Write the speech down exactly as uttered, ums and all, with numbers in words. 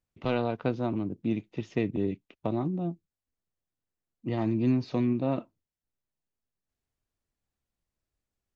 paralar kazanmadık, biriktirseydik falan da yani günün sonunda